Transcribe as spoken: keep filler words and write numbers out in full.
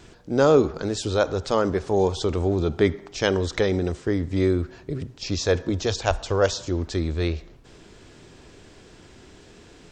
No, and this was at the time before sort of all the big channels came in and Freeview. She said, we just have terrestrial T V.